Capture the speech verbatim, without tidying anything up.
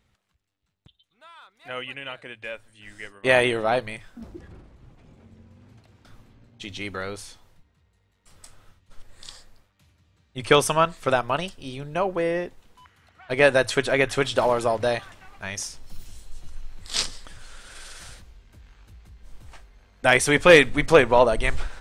No, you do not get a death if you get revived. Yeah, you revive me. G G, bros. You kill someone for that money? You know it. I get that Twitch. I get Twitch dollars all day. Nice. Nice. So we played. We played well that game.